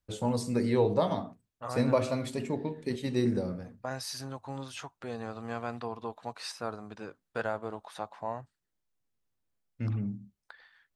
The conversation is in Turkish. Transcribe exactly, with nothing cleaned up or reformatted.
Sonrasında iyi oldu ama senin Aynen. başlangıçtaki okul pek iyi değildi abi. Ben sizin okulunuzu çok beğeniyordum ya. Ben de orada okumak isterdim. Bir de beraber okusak falan. Hı hı.